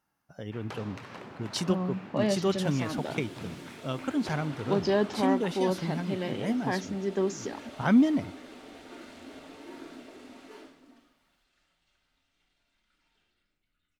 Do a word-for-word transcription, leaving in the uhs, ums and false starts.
아 이런 좀 그 嗯，지도급 我 어 也是这么 지도층에 想的。 속해 있던 어 그런 我 사람들은 觉得土耳 친구도시의 其和坎培 성향이 雷 굉장히 发展经济 많습니다. 都小。 반면에